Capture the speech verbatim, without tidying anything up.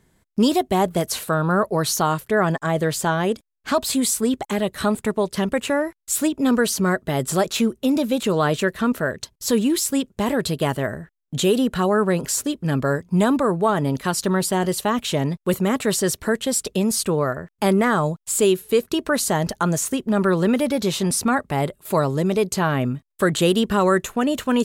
Need a bed that's firmer or softer on either side? Helps you sleep at a comfortable temperature? Sleep Number Smart Beds let you individualize your comfort, so you sleep better together. J D Power ranks Sleep Number number one in customer satisfaction with mattresses purchased in-store. And now, save fifty percent on the Sleep Number Limited Edition Smart Bed for a limited time. For J D Power twenty twenty-three